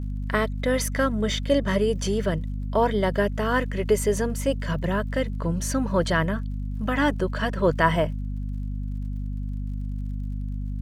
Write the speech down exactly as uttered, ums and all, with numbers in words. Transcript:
Actors का मुश्किल भरे जीवन और लगातार क्रिटिसिज्म से घबरा कर गुमसुम हो जाना बड़ा दुखद होता है।